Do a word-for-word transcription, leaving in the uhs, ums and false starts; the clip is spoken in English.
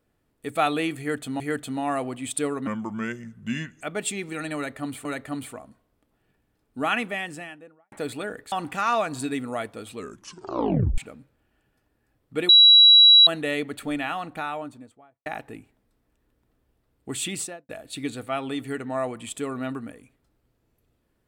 If I leave here, tom- here tomorrow, would you still remember me? Do you- I bet you even don't know where that comes from. Where that comes from. Ronnie Van Zant didn't write those lyrics. John Collins didn't even write those lyrics. But it was one day between Alan Collins and his wife, Kathy, where she said that. She goes, if I leave here tomorrow, would you still remember me?